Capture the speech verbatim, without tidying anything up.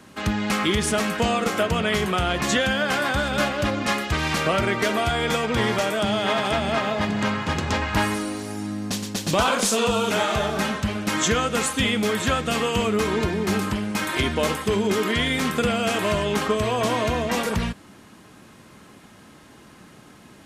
I s'emporta bona imatge perquè mai l'oblidarà. Barcelona, jo t'estimo, jo t'adoro i porto dintre del cor